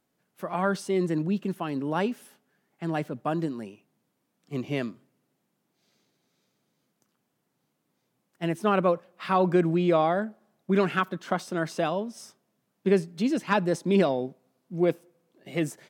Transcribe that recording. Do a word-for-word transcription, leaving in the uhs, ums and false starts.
for our sins, and we can find life and life abundantly in him. And it's not about how good we are. We don't have to trust in ourselves, because Jesus had this meal with his